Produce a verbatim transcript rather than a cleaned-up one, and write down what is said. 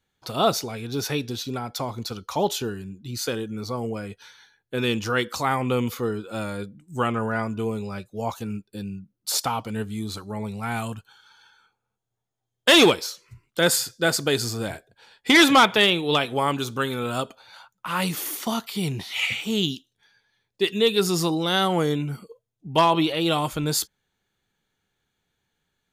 to us. Like, I just hate that you're not talking to the culture. And he said it in his own way. And then Drake clowned him for uh, running around doing like walking and stop interviews at Rolling Loud. Anyways, that's that's the basis of that. Here's my thing, like, why I'm just bringing it up. I fucking hate that niggas is allowing Bobby Adolph and this